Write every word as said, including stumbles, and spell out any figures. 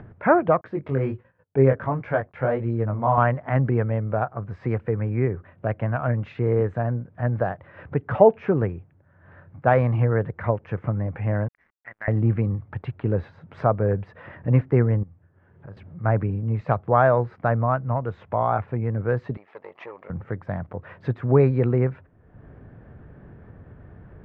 paradoxically be a contract tradie in a mine and be a member of the C F M E U. They can own shares and, and that. But culturally, they inherit a culture from their parents and they live in particular suburbs. And if they're in maybe New South Wales, they might not aspire for university for their children, for example. So it's where you live.